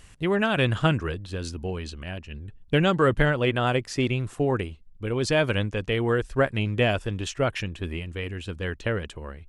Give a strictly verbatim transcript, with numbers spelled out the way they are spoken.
They were not in hundreds, as the boys imagined, their number apparently not exceeding forty, but it was evident that they were threatening death and destruction to the invaders of their territory.